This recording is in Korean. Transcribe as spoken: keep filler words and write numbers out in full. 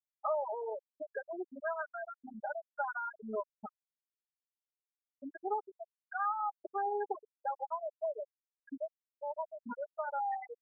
어, 어, 진짜 너무 유명한 사람, 남자니까, 이거. 근데 그러니까, 살고 있다고 하는데, 그게 너무 다른 나라에